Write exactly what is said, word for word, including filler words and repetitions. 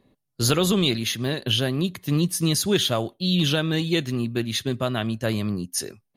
"Zrozumieliśmy, że nikt nic nie słyszał i że my jedni byliśmy panami tajemnicy."